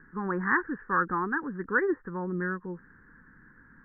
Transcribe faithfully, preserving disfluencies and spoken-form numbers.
was only half as far gone. That was the greatest of all the miracles.